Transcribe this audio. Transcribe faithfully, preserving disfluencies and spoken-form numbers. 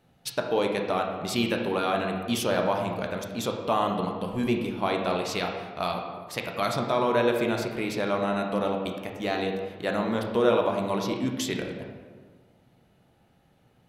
sitä poiketaan, niin siitä tulee aina niin isoja vahinkoja. Tällaiset isot taantumat on hyvinkin haitallisia. Sekä kansantaloudelle, finanssikriiseille on aina todella pitkät jäljet, ja ne on myös todella vahingollisia yksilöille.